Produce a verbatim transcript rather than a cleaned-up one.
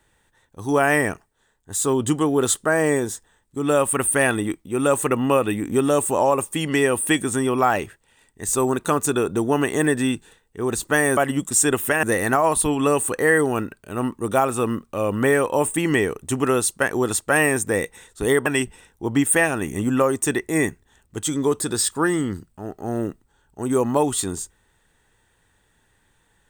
of who I am. And so Jupiter would expand your love for the family, your love for the mother, your love for all the female figures in your life. And so when it comes to the, the woman energy, it would expand everybody you consider family. And also love for everyone, regardless of uh, male or female. Jupiter would expand that. So everybody will be family and you loyal to the end. But you can go to the extreme on, on, on your emotions.